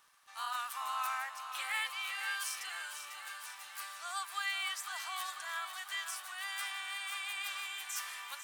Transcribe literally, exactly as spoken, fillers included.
are hard to get used to. Love waves the whole down with its weight.